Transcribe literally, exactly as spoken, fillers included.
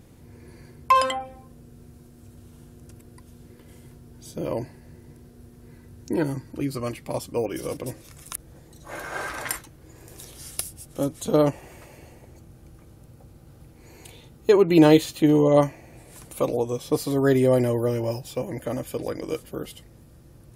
So, you know, leaves a bunch of possibilities open. But, uh, it would be nice to, uh, fiddle with this. This is a radio I know really well, so I'm kind of fiddling with it first.